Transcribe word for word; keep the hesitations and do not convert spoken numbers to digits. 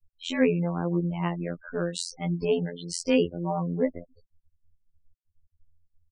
Sure you know I wouldn't have your curse and Damer's estate along with it."